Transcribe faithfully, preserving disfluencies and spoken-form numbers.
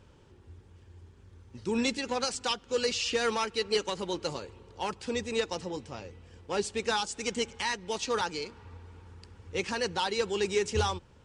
দুর্নীতির কথা স্টার্ট করলে শেয়ার মার্কেট নিয়ে কথা বলতে হয়, অর্থনীতি নিয়ে কথা বলতে হয়। ওয়াইস স্পিকার, আজ থেকে ঠিক এক বছর আগে এখানে দাঁড়িয়ে বলে গিয়েছিলাম